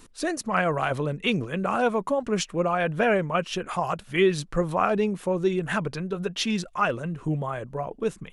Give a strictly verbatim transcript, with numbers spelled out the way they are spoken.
Since my arrival in England, I have accomplished what I had very much at heart, viz. Providing for the inhabitant of the Cheese Island whom I had brought with me.